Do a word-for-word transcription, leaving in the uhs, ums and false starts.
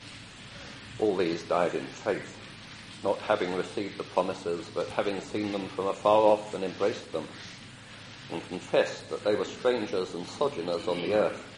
All these died in faith, not having received the promises, but having seen them from afar off and embraced them, and confessed that they were strangers and sojourners on the earth.